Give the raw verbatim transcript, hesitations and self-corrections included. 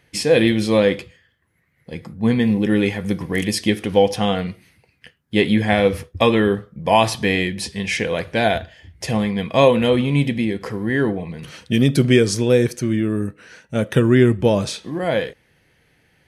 He said, he was like, like women literally have the greatest gift of all time. Yet you have other boss babes and shit like that telling them, oh, no, you need to be a career woman. You need to be a slave to your uh, career boss. Right.